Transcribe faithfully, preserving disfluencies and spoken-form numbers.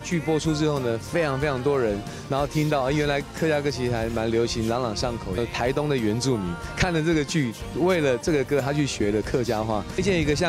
剧播出之后呢，非常非常多人，然后听到原来客家歌其实还蛮流行，朗朗上口的。台东的原住民看了这个剧，为了这个歌，他去学了客家话，推荐一个像。